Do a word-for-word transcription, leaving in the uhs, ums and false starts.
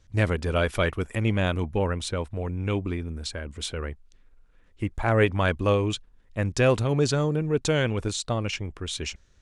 Never did I fight with any man who bore himself more nobly than this adversary. He parried my blows, and dealt home his own in return with astonishing precision.